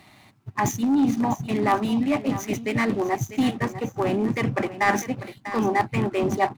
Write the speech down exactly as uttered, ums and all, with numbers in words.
Asimismo, en la Biblia existen algunas citas que pueden interpretarse con una tendencia